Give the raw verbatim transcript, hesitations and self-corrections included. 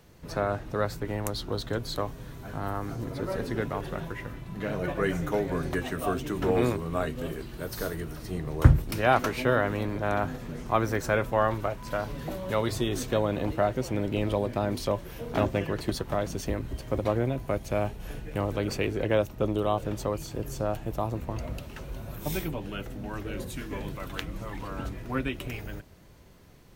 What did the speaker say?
Uh, the rest of the game was, was good, so um, it's, it's, it's a good bounce back for sure. A guy like Braden Coburn gets your first two goals mm-hmm. of the night. That's got to give the team a lift. Yeah, for sure. I mean, uh, obviously excited for him, but uh, you know, we see his skill in, in practice and in the games all the time, so I don't think we're too surprised to see him to put the puck in it. But uh, you know, like you say, he's a guy that doesn't do it often, so it's it's uh, it's awesome for him. How big of a lift were those two goals by Braden Coburn, where they came in?